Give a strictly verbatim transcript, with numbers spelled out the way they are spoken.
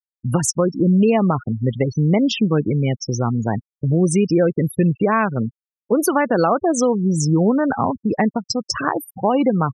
Was wollt ihr mehr machen? Mit welchen Menschen wollt ihr mehr zusammen sein? Wo seht ihr euch in fünf Jahren? Und so weiter. Lauter so Visionen auch, die einfach total Freude machen.